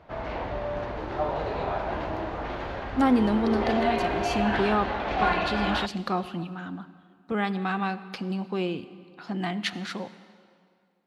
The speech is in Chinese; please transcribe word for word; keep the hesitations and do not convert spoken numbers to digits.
那你能不能跟他讲，先不要把这件事情告诉你妈妈，不然你妈妈肯定会很难承受。